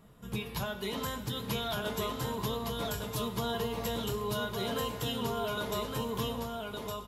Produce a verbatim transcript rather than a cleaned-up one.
पिठा देना जुगाड़ बापू हो, सुबारे कलुआ देना किवाड़ बापू हो।